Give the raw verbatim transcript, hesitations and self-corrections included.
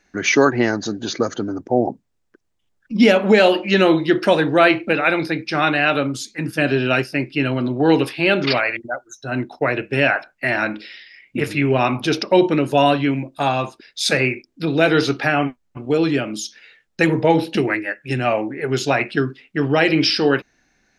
or shorthands and just left them in the poem. Yeah, well, you know, you're probably right, but I don't think John Adams invented it. I think, you know, in the world of handwriting, that was done quite a bit. And if you um, just open a volume of, say, the Letters of Pound Williams, they were both doing it. You know, it was like you're you're writing shorthand